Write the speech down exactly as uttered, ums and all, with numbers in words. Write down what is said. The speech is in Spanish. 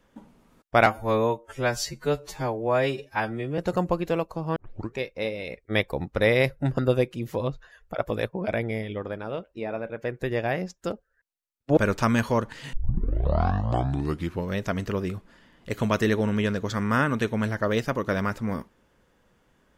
Para juegos clásicos está guay. A mí me toca un poquito los cojones porque eh, me compré un mando de Xbox para poder jugar en el ordenador y ahora de repente llega esto. Pero está mejor. Mando de Xbox, eh, también te lo digo. Es compatible con un millón de cosas más, no te comes la cabeza porque además estamos...